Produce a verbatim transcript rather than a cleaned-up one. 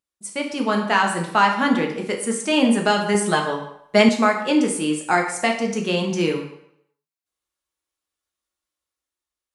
It's fifty-one thousand five hundred if it sustains above this level. Benchmark indices are expected to gain due.